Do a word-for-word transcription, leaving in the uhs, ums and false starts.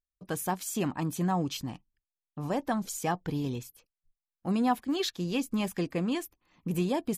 что-то совсем антинаучное. В этом вся прелесть. У меня в книжке есть несколько мест, где я писала